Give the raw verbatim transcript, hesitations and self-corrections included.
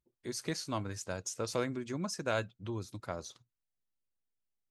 Eu esqueço o nome das cidades, tá? Eu só lembro de uma cidade, duas no caso.